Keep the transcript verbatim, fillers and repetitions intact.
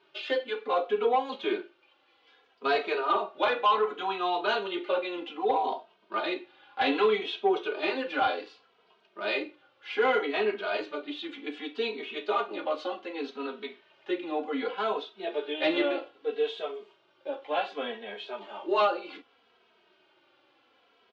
shit you plug to the wall to. Like, you know, why bother with doing all that when you're plugging into the wall, right? I know you're supposed to energize, right? Sure, we energize, but if you, if you think, if you're talking about something is going to be taking over your house. Yeah, but there's, and uh, but there's some uh, plasma in there somehow. Well,